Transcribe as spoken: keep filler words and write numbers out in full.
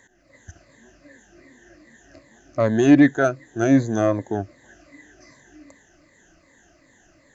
Америка наизнанку.